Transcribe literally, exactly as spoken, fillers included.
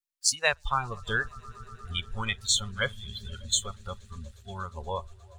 See that pile of dirt?" And he pointed to some refuse that had been swept up from the floor of the loft.